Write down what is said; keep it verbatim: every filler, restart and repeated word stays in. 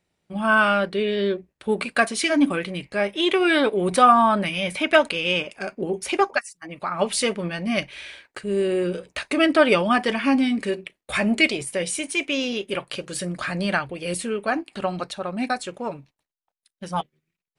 영화를 보기까지 시간이 걸리니까 일요일 오전에 새벽에 아, 오- 새벽까지는 아니고 아홉 시에 보면은 그 다큐멘터리 영화들을 하는 그 관들이 있어요. 씨지비 이렇게 무슨 관이라고 예술관 그런 것처럼 해가지고 그래서